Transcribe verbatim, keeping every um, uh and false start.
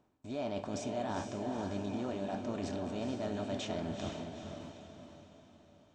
Viene considerato uno dei migliori oratori sloveni del Novecento.